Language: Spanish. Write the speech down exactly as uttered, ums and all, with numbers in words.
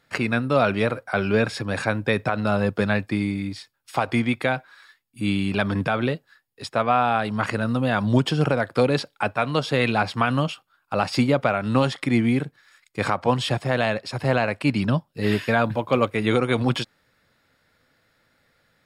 imaginando al ver, al ver semejante tanda de penaltis fatídica y lamentable, estaba imaginándome a muchos redactores atándose las manos a la silla para no escribir que Japón se hace el, se hace el harakiri, ¿no? Eh, que era un poco lo que yo creo que muchos